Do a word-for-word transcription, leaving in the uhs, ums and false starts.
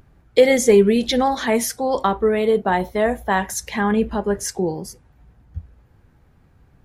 It is a regional high school operated by Fairfax County Public Schools.